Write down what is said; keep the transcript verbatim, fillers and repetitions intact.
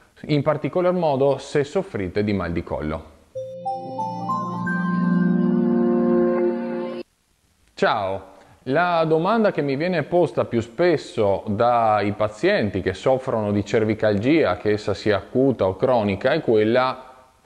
in particolar modo se soffrite di mal di collo. Ciao! La domanda che mi viene posta più spesso dai pazienti che soffrono di cervicalgia, che essa sia acuta o cronica, è quella: